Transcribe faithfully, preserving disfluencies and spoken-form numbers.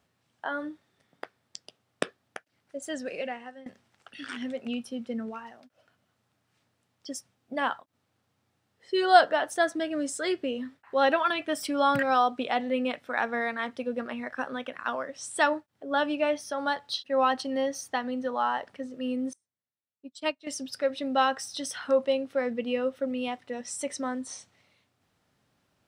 Um, this is weird. I haven't, I haven't YouTubed in a while. Just, no. See, look, that stuff's making me sleepy. Well, I don't want to make this too long or I'll be editing it forever and I have to go get my hair cut in like an hour. So, I love you guys so much. If you're watching this, that means a lot because it means you checked your subscription box just hoping for a video from me after six months.